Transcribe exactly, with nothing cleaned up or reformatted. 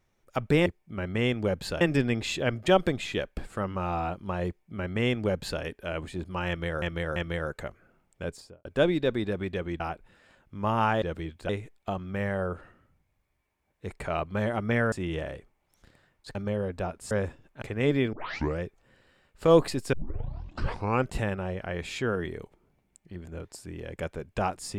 abandon my main website. Abandoning sh I'm jumping ship from uh, my my main website, uh, which is My America. America. That's uh, w w w dot my america america america dot Canadian, right, folks? It's a content, I I assure you, even though it's the I got the dot c